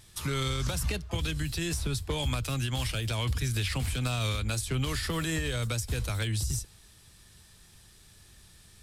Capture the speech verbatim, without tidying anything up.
Le basket pour débuter ce sport matin dimanche avec la reprise des championnats nationaux. Cholet Basket a réussi